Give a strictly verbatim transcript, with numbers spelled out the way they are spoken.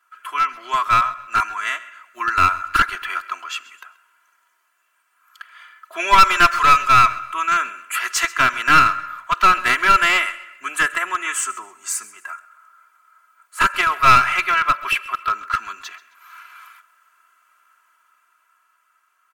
돌무화과 나무에 올라가게 되었던 것입니다. 공허함이나 불안감 또는 죄책감이나 어떠한 내면의 문제 때문일 수도 있습니다. 삭개오가 해결받고 싶었던 그 문제,